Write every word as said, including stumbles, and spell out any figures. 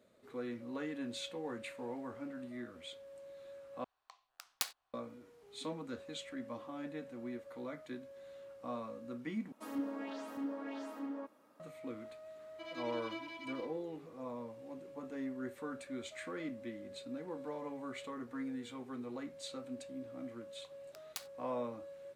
laid in storage for over a hundred years. Uh, uh, some of the history behind it that we have collected, uh, the bead, the flute, are they're old, uh, what they refer to as trade beads, and they were brought over, started bringing these over in the late seventeen hundreds. Uh,